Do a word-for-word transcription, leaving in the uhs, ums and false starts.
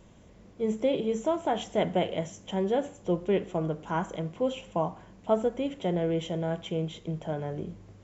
Instead he saw such setback as chances to break from the past and push for positive generational change internally